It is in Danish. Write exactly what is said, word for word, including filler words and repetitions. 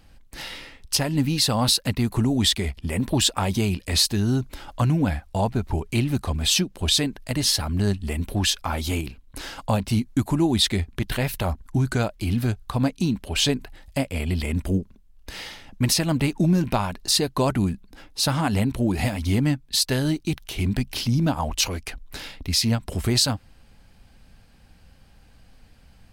Tallene viser også, at det økologiske landbrugsareal er steget, og nu er oppe på elleve komma syv procent af det samlede landbrugsareal, og at de økologiske bedrifter udgør elleve komma en procent af alle landbrug. Men selvom det umiddelbart ser godt ud, så har landbruget herhjemme stadig et kæmpe klimaaftryk. Det siger professor